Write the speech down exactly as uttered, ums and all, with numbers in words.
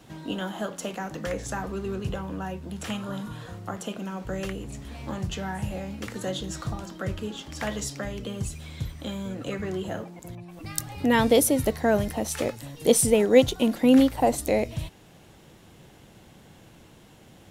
you know, help take out the braids, because I really, really don't like detangling or taking out braids on dry hair because that just causes breakage. So I just sprayed this and it really helped. Now this is the curling custard. This is a rich and creamy custard.